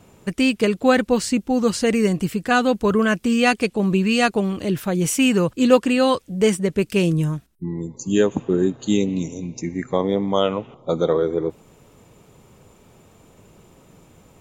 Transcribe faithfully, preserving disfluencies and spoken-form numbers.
que el cuerpo sí pudo ser identificado por una tía que convivía con el fallecido y lo crió desde pequeño. Mi tía fue quien identificó a mi hermano a través de los